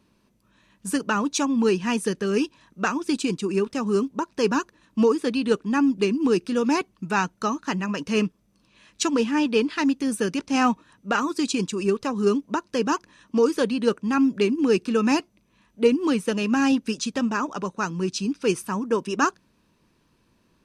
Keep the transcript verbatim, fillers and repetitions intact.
Dự báo trong mười hai giờ tới, bão di chuyển chủ yếu theo hướng Bắc Tây Bắc, mỗi giờ đi được năm đến mười ki lô mét và có khả năng mạnh thêm. Trong mười hai đến hai mươi tư giờ tiếp theo, bão di chuyển chủ yếu theo hướng Bắc Tây Bắc, mỗi giờ đi được năm đến mười ki lô mét. Đến mười giờ ngày mai, vị trí tâm bão ở vào khoảng mười chín phẩy sáu độ Vĩ Bắc,